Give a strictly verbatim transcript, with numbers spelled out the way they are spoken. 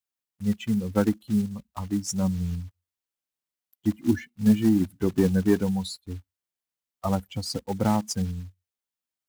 něčím velikým a významným. Vždyť už nežijí v době nevědomosti, ale v čase obrácení.